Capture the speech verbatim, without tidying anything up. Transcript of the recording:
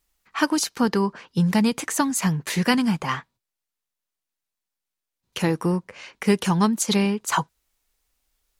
하고 싶어도 인간의 특성상 불가능하다. 결국 그 경험치를 적